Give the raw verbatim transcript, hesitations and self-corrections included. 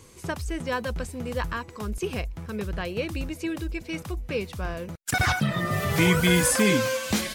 सबसे ज्यादा पसंदीदा ऐप कौन सी है? हमें बताइए बीबीसी उर्दू के फेसबुक पेज पर। बीबीसी